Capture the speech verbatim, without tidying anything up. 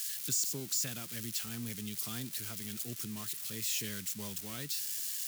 bespoke setup every time we have a new client to having an open marketplace shared worldwide.